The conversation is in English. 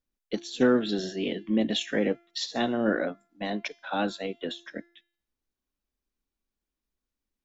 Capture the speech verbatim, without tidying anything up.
It serves as the administrative center of Manjacaze District.